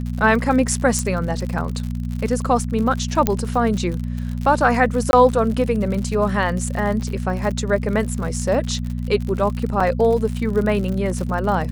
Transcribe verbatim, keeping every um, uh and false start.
I am come expressly on that account. It has cost me much trouble to find you, but I had resolved on giving them into your hands, and if I had to recommence my search, it would occupy all the few remaining years of my life.